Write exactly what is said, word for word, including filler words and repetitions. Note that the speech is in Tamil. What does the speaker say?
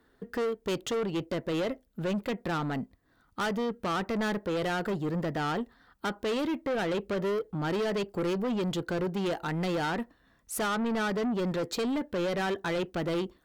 பெற்றோர் இட்ட பெயர் வெங்கட்ராமன். அது பாட்டனார் பெயராக இருந்ததால் அப்பெயரிட்டு அழைப்பது மரியாதை குறைவு என்று கருதிய அன்னையார் சாமிநாதன் என்ற செல்ல பெயரால் அழைப்பதை